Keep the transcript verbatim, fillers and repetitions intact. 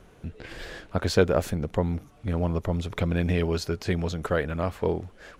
Like I said, I think the problem, you know, one of the problems of coming in here was the team wasn't creating enough. Well,